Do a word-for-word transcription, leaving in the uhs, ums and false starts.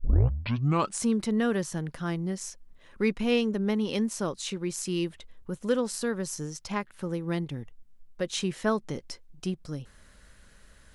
did not seem to notice unkindness, repaying the many insults she received with little services tactfully rendered. But she felt it deeply.